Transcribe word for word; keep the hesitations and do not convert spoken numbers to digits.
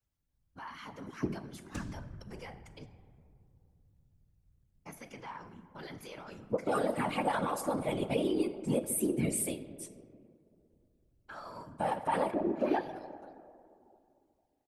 بقى حد محجب مش محجب بجد كاسة كده قوي، ولا انت ايه رايك؟ ممكن اقول لك على حاجه، انا اصلا غالبيه لبسي دريسات. اه فانا